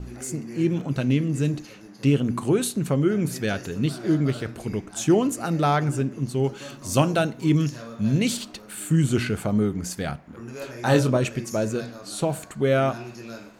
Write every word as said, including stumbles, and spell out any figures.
Das eben Unternehmen sind, deren größten Vermögenswerte nicht irgendwelche Produktionsanlagen sind und so, sondern eben nicht physische Vermögenswerte. Also beispielsweise Software